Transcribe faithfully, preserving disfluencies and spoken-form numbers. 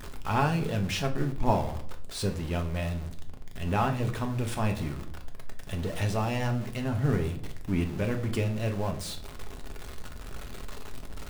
"I am Shepherd Paul," said the young man, "and I have come to find you, and as I am in a hurry, we had better begin at once."